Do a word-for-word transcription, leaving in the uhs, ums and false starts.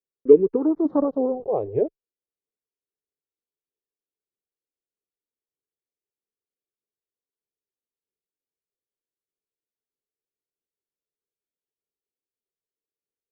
너무 떨어져 살아서 그런 거 아니야?